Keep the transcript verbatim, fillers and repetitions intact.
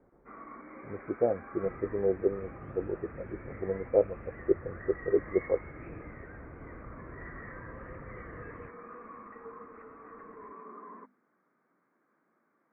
Мы считаем, что необходимо в дальнейшем работать над этим гуманитарным аспектом сектора безопасности.